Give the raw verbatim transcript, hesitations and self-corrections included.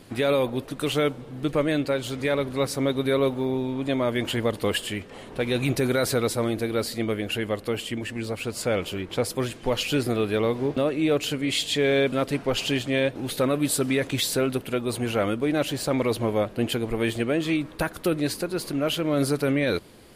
dialogu, tylko żeby pamiętać, że dialog dla samego dialogu nie ma większej wartości. Tak jak integracja dla samej integracji nie ma większej wartości, musi być zawsze cel, czyli trzeba stworzyć płaszczyznę do dialogu, no i oczywiście na tej płaszczyźnie ustanowić sobie jakiś cel, do którego zmierzamy, bo inaczej sama rozmowa do niczego prowadzić nie będzie i tak to niestety z tym naszym O N Z-em jest.